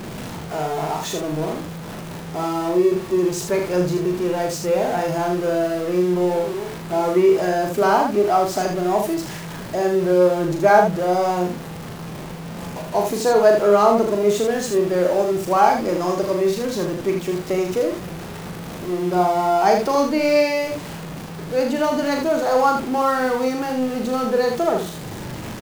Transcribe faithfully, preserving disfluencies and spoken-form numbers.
uh, action more. Uh, we, we respect L G B T rights there. I hang the rainbow uh, re, uh, flag outside my office, and uh, the guard uh, officer went around the commissioners with their own flag, and all the commissioners had a picture taken. And uh, I told the regional directors, I want more women regional directors.